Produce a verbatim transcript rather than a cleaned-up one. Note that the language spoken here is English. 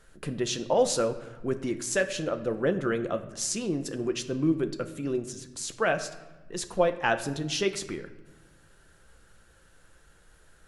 condition also, with the exception of the rendering of the scenes in which the movement of feelings is expressed, is quite absent in Shakespeare.